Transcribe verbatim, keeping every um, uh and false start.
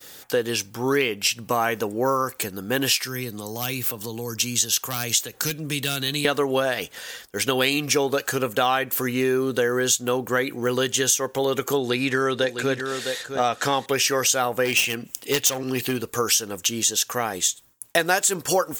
that is bridged by the work and the ministry and the life of the Lord Jesus Christ that couldn't be done any other way. There's no angel that could have died for you. There is no great religious or political leader that leader could, that could uh, accomplish your salvation. It's only through the person of Jesus Christ. And that's important